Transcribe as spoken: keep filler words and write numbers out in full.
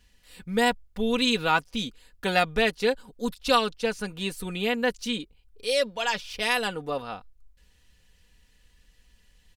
में पूरी राती क्लबै च उच्चा-उच्चा संगीत सुनियै नच्ची। एह् बड़ा शैल अनुभव हा।